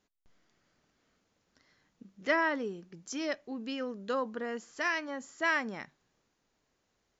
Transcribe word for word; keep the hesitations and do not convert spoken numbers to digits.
dali где убил добрая саня саня